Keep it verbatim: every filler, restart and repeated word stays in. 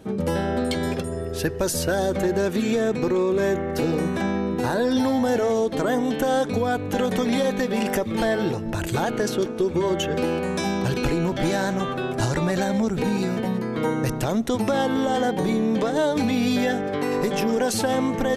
Se passate da via Broletto al numero trentaquattro, toglietevi il cappello, parlate sottovoce. Al primo piano dorme l'amor mio, è tanto bella la bimba mia e giura sempre